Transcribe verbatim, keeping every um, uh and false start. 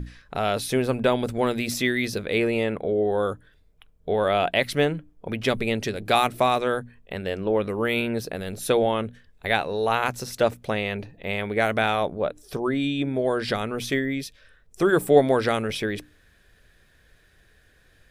Uh, as soon as I'm done with one of these series of Alien or or uh, X-Men, I'll be jumping into The Godfather, and then Lord of the Rings, and then so on. I got lots of stuff planned, and we got about, what, three more genre series? Three or four more genre series